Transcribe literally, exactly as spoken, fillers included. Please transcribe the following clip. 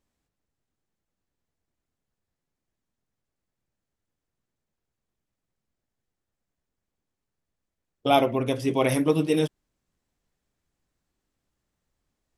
Claro, porque si por ejemplo tú tienes,